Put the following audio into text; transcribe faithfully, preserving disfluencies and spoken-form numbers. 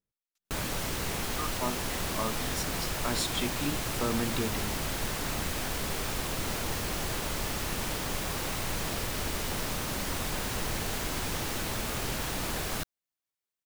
Not all living organisms are strictly fermentative.